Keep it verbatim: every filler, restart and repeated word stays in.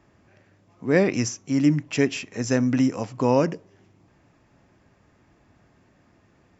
where is Elim Church Assembly of God?